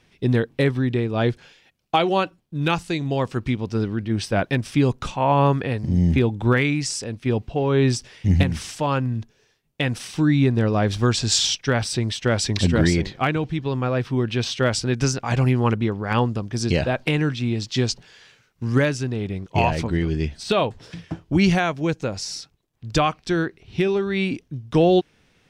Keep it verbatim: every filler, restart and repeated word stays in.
in their everyday life. I want nothing more for people to reduce that and feel calm and mm. feel grace and feel poised mm-hmm. and fun and free in their lives versus stressing, stressing, stressing. Agreed. I know people in my life who are just stressed, and it doesn't. I don't even want to be around them because yeah. that energy is just resonating yeah, off of them. I agree with you. So we have with us Doctor Hillary Gold.